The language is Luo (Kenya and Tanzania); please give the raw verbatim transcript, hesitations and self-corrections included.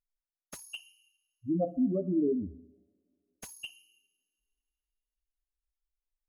Jumapili wadhi lemo.